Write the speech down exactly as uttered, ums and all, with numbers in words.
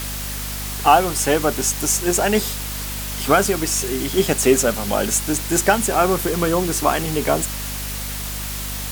Album selber, das, das ist eigentlich, ich weiß nicht, ob ich's, ich, ich erzähle es einfach mal, das, das, das ganze Album Für immer jung, das war eigentlich eine ganz